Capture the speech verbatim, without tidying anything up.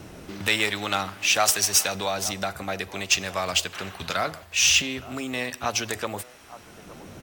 De ieri una și astăzi este a doua zi, dacă mai depune cineva, îl așteptăm cu drag și mâine adjudecăm